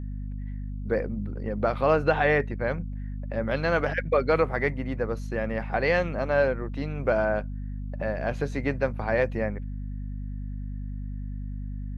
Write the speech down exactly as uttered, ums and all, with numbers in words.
ب... ب- يعني بقى خلاص ده حياتي، فاهم؟ آه، مع ان انا بحب اجرب حاجات جديدة، بس يعني حاليا انا الروتين بقى آه، اساسي جدا في حياتي يعني.